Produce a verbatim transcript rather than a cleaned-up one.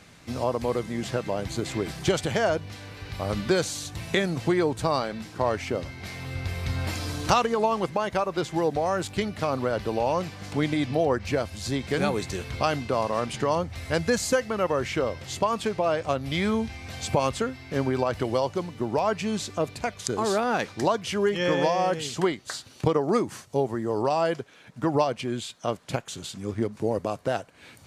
Automotive news headlines this week. Just ahead on this In Wheel Time car show. Howdy along with Mike out of this world Mars, King Conrad DeLong. We need more Jeff Zekin. We always do. I'm Don Armstrong. And this segment of our show, sponsored by a new sponsor, and we'd like to welcome Garages of Texas. All right. Luxury Yay. Garage Suites. Put a roof over your ride. Garages of Texas. And you'll hear more about that